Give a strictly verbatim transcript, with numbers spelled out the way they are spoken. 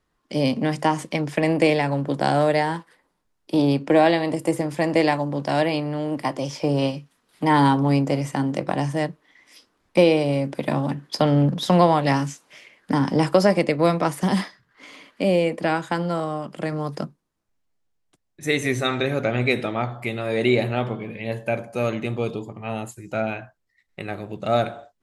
eh, no estás enfrente de la computadora y probablemente estés enfrente de la computadora y nunca te llegue nada muy interesante para hacer. Eh, pero bueno, son, son como las, nada, las cosas que te pueden pasar eh, trabajando remoto. Sí, sí, son riesgos también que tomás que no deberías, ¿no? Porque deberías estar todo el tiempo de tu jornada sentada en la computadora.